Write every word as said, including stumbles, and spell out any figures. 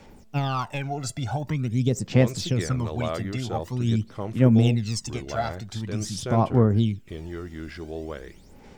Uh, and we'll just be hoping that he gets a chance Once to show again, some of what he can do. Hopefully, you know, manages to get drafted to a decent spot where he in your usual way.